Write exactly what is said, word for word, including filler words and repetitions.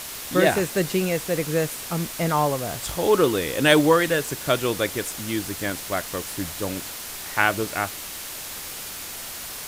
versus yeah. the genius that exists um, in all of us. Totally. And I worry that it's a cudgel that gets used against black folks who don't have those af-